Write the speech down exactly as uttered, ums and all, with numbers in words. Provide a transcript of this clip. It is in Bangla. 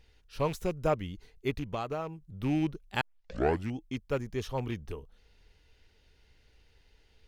সংস্থার দাবি, এটি বাদাম, দুধ, কাজু ইত্যাদিতে সমৃদ্ধ